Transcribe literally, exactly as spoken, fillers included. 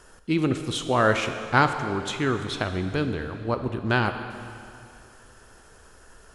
Even if the squire should afterwards hear of his having been there, what would it matter?